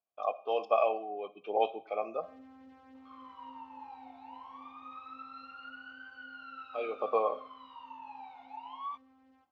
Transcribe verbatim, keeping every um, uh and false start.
ابطال بقى وبطولات والكلام ده. ايوه فط...